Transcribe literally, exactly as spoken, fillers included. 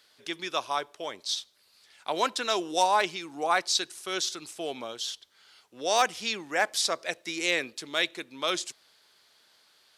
Give me the high points. I want to know why he writes it first and foremost, what he wraps up at the end to make it most